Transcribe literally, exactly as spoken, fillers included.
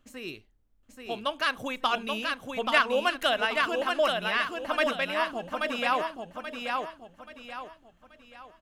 สี่ผมต้องการคุยตอนนี้ผมอยากรู้มันเกิดอะไรขึ้นทั้งหมดเนี้ยทำไมถึงเป็นเรื่องผมคนเดียวผมคนเดียวผมคนเดียวผมคนเดียวผมคนเดียว